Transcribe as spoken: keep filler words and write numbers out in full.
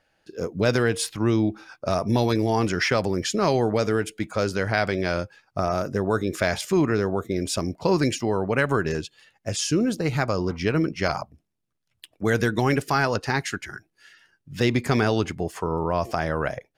uh, whether it's through uh, mowing lawns or shoveling snow, or whether it's because they're having a, uh, they're working fast food, or they're working in some clothing store, or whatever it is, as soon as they have a legitimate job where they're going to file a tax return, they become eligible for a Roth I R A.